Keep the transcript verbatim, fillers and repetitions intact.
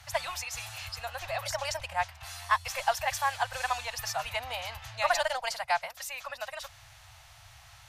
Aquesta llum, sí, sí, sí no, no t'hi veus. És que em volia sentir crac. Ah, és que els cracs fan el programa Mulleres de Sol. Evidentment. Ja, com ja. Es nota que no ho coneixes a cap, eh? Sí, com es nota que no soc...